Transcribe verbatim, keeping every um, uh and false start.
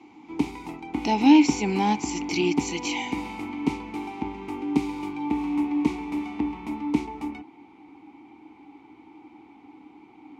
Давай в семнадцать тридцать.